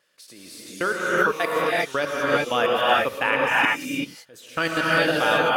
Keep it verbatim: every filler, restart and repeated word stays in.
Search for excellence, rest of life, the back seat, as China